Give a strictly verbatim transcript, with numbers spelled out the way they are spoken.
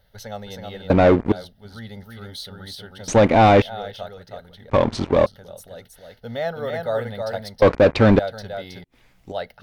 focusing on the Aeneid, and I was, was reading through some research. It's like, ah, I should really talk really talk about poems as well. Because it's like, the man wrote a gardening textbook that turned out to be like